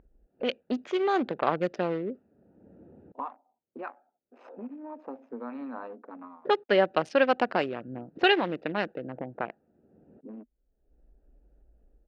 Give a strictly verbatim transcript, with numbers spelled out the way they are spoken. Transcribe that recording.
え、いちまんとかあげちゃう？あ、いや、そんなさすがにないかな。ちょっとやっぱそれは高いやんな。それもめっちゃ迷ってんな、今回。うん。